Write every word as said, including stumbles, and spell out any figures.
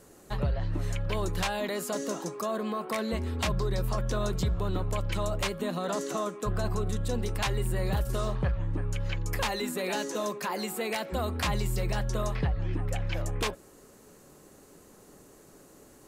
बोधाड़े सतकु कर्म कले हबुरे फट जीवन पथ ए देह रथ टोका खोजुचंदी खाली से गात खाली से गात खाली से गात खाली से गात।